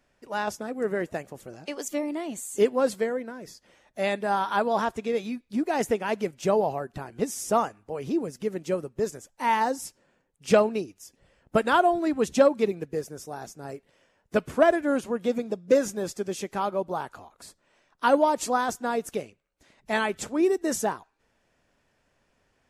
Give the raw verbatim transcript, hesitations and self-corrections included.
last night. We were very thankful for that. It was very nice. It was very nice. And uh, I will have to give it. You, you guys think I give Joe a hard time. His son, boy, he was giving Joe the business, as Joe needs. But not only was Joe getting the business last night, the Predators were giving the business to the Chicago Blackhawks. I watched last night's game, and I tweeted this out.